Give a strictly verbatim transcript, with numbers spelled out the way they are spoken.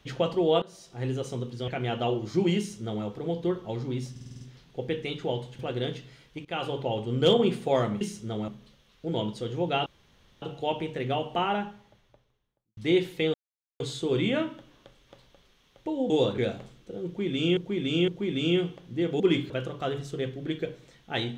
vinte e quatro horas, a realização da prisão é encaminhada ao juiz, não é o promotor, ao juiz competente, o auto de flagrante. E caso o auto-áudio não informe, não é o nome do seu advogado, cópia integral para defensoria pública. Tranquilinho, tranquilinho, tranquilinho, de pública. Vai trocar a defensoria pública aí.